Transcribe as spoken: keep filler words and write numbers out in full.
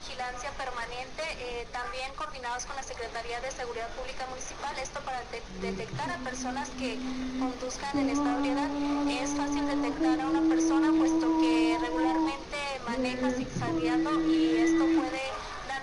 Vigilancia permanente, eh, también coordinados con la Secretaría de Seguridad Pública Municipal, esto para de detectar a personas que conduzcan en esta ebriedad. Es fácil detectar a una persona puesto que regularmente maneja zigzagueando y esto puede